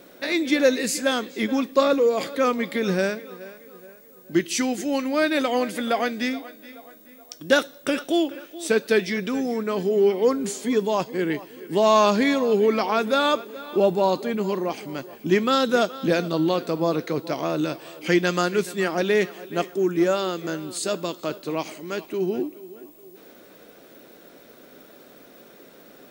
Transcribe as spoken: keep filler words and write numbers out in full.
إنجيل الإسلام يقول طالعوا أحكامي كلها بتشوفون وين العنف اللي عندي، دققوا ستجدونه عنف في ظاهره، ظاهره العذاب وباطنه الرحمة. لماذا؟ لأن الله تبارك وتعالى حينما نثني عليه نقول يا من سبقت رحمته